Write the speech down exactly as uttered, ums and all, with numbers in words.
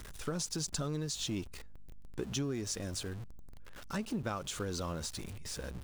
thrust his tongue in his cheek. But Julius answered. "I can vouch for his honesty," he said.